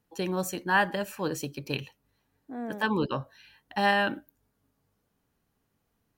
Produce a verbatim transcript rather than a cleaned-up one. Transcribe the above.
ting og si, nei, det får du sikkert til. Mm. Dette er moro. Eh,